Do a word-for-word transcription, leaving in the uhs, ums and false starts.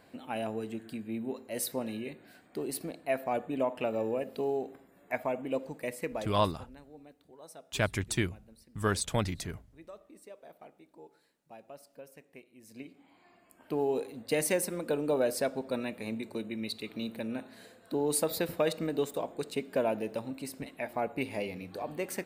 आया हुआ है जो कि वीवो एस वन है ये, तो इसमें एफ आर पी लॉक लगा हुआ है, तो एफ आर पी लॉक को कैसे बाईपास करना है वो मैं थोड़ा सा chapter two verse twenty-two without PC आप एफ आर पी को बाईपास कर सकते हैं इजीली। तो जैसे जैसे मैं करूँगा वैसे आपको करना है, कहीं भी कोई भी मिस्टेक नहीं करना। तो सबसे फर्स्ट में दोस्तों आपको चेक करा देता हूँ कि इसमें एफ आर पी है या नहीं। तो आप देख सकते